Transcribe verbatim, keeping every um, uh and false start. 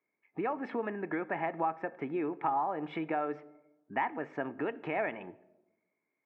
The oldest woman in the group ahead walks up to you, Paul, and she goes, "That was some good caroning."